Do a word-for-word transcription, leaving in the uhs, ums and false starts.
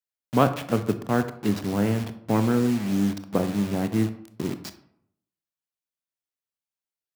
Much of the park is land formerly used by the United States.